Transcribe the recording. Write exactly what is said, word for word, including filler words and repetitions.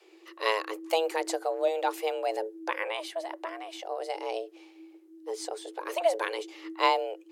Uh, I think I took a wound off him with a banish. Was it a banish or was it a... The sauce was... I think it was a banish. Um,